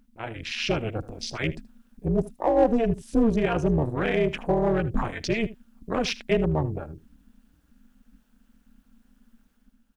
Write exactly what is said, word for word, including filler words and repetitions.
I shuddered at the sight, and with all the enthusiasm of rage, horror, and piety, rushed in among them.